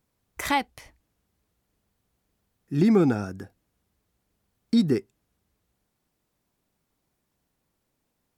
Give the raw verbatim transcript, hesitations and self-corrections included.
Crêpes. Limonade. Idée.